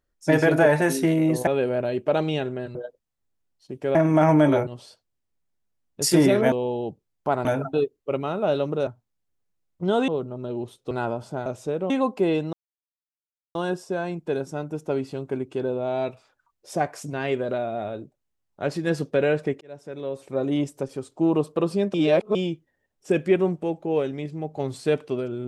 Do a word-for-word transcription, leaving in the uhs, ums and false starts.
Sí Es verdad, siento ese que sí quedó a deber ahí, para mí al menos. Sí queda está más o menos. menos. Sí, bueno, Especialmente para mí, de Superman, la del hombre. No digo no me gustó nada, o sea, cero. Digo que no, no es- sea interesante esta visión que le quiere dar Zack Snyder al, al cine de superhéroes que quiere hacerlos realistas y oscuros, pero siento que aquí se pierde un poco el mismo concepto del